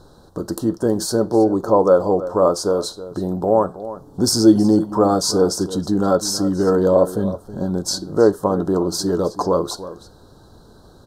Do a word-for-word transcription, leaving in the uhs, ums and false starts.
But to keep things simple, we call that whole process being born. This is a unique process that you do not see very often, and it's very fun to be able to see it up close.